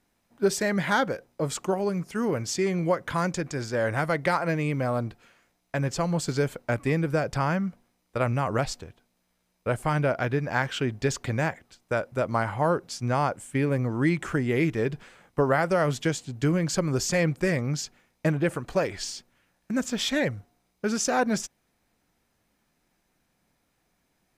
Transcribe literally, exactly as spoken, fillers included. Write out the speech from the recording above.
the same habit of scrolling through and seeing what content is there and have I gotten an email, and and it's almost as if at the end of that time that I'm not rested, that I find out I didn't actually disconnect, that that my heart's not feeling recreated, but rather I was just doing some of the same things in a different place. And that's a shame. There's a sadness.